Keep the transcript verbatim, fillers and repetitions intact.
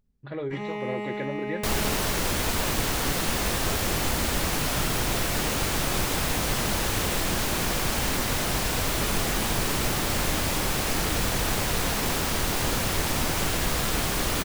Nunca lo he visto, pero ¿qué, qué nombre tiene?